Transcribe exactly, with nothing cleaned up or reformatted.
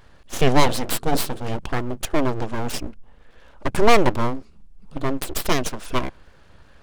She lives exclusively upon maternal devotion, a commendable but unsubstantial fact.